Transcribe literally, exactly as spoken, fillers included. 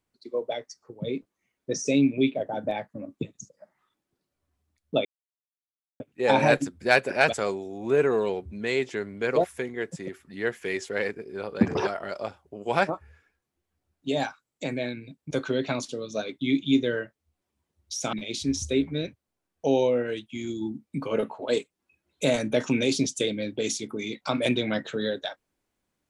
to go back to Kuwait. The same week I got back from Afghanistan. Like, yeah, that's a, that's that's a literal major middle finger to your face, right? Like, uh, what? Yeah, and then the career counselor was like, "You either sign a declination statement or you go to Kuwait." And declination statement is basically, I'm ending my career at that